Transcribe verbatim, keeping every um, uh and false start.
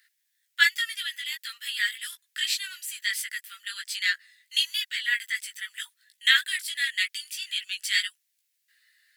పంతొమ్మిది వందల తొంభై ఆరులో కృష్ణవంశీ దర్శకత్వంలో వచ్చిన నిన్నే పెళ్లాడతా చిత్రంలో నాగార్జున నటించి నిర్మించారు.